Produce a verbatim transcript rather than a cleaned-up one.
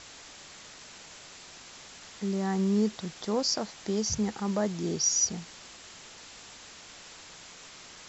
леонид утесов песня об одессе